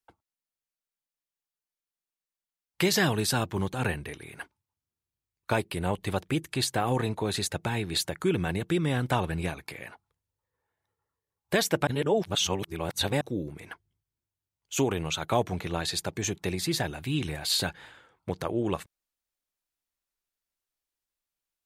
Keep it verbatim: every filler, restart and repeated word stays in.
Kesä oli saapunut Arendeliin. Kaikki nauttivat pitkistä aurinkoisista päivistä kylmän ja pimeän talven jälkeen. Tästäpä ne Douvassa ollut iloitsevä kuumin. Suurin osa kaupunkilaisista pysytteli sisällä viileässä, mutta Olaf